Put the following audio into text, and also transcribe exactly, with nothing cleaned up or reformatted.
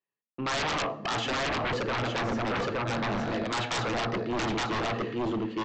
Mas acho que é mais fácil você ter uma resposta, você ter uma resposta, é mais fácil olhar ter piso, olhar ter piso do que